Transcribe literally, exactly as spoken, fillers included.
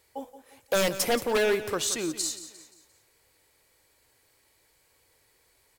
and temporary pursuits